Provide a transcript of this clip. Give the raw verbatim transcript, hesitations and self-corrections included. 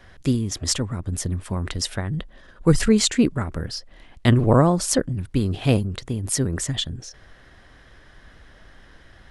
These, Mister Robinson informed his friend, were three street robbers, and were all certain of being hanged the ensuing sessions.